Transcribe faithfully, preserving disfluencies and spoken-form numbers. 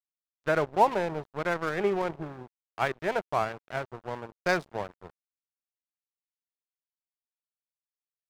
that a woman is whatever anyone who identifies as a woman says one is.